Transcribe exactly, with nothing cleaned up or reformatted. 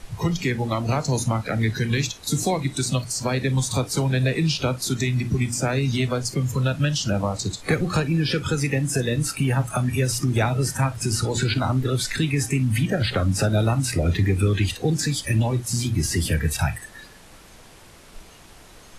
Kundgebung am Rathausmarkt angekündigt. Zuvor gibt es noch zwei Demonstrationen in der Innenstadt, zu denen die Polizei jeweils fünfhundert Menschen erwartet. Der ukrainische Präsident Zelensky hat am ersten Jahrestag des russischen Angriffskrieges den Widerstand seiner Landsleute gewürdigt und sich erneut siegessicher gezeigt.